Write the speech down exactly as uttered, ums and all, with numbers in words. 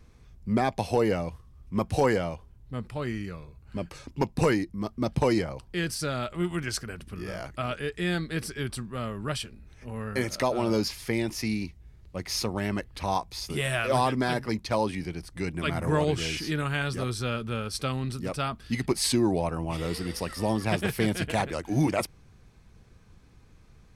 Mapoyo. Mapoyo. Mapoyo. Mapoyo. Mapoyo. It's uh, we're just gonna have to put it yeah. up. Uh, M. It's it's uh, Russian or. And it's got uh, one of those fancy like ceramic tops. That yeah, it like automatically like, tells you that it's good no like matter Grolsch, what it is. You know, has yep. those uh, the stones at yep. the top. You could put sewer water in one of those, and it's like as long as it has the fancy cap, you're like, ooh, that's.